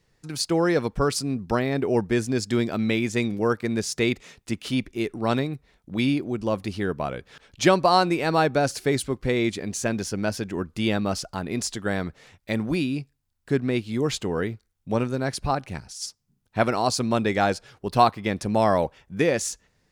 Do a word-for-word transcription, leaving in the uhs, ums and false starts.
story of a person, brand, or business doing amazing work in the state to keep it running, we would love to hear about it. Jump on the Am I Best Facebook page and send us a message or D M us on Instagram, and we could make your story one of the next podcasts. Have an awesome Monday, guys. We'll talk again tomorrow. This